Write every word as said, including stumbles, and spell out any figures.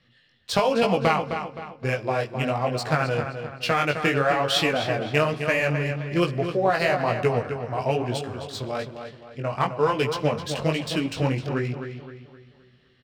Told him about that, like, you know, I was kind of trying to figure out shit. I had a young family. It was before I had my daughter, my oldest girl. So, like, you know, I'm early twenties, twenty-two, twenty-three.